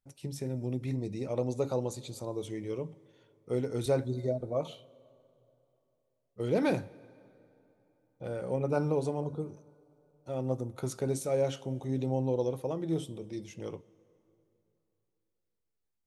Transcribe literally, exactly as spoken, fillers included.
Kimsenin bunu bilmediği, aramızda kalması için sana da söylüyorum. Öyle özel bir yer var. Öyle mi? Ee, o nedenle o zaman o kız... Anladım. Kız Kalesi, Ayaş, Kumkuyu, Limonlu oraları falan biliyorsundur diye düşünüyorum.